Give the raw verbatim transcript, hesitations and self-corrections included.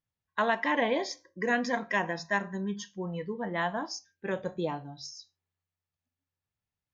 A la cara est, grans arcades d'arc de mig punt i adovellades, però tapiades.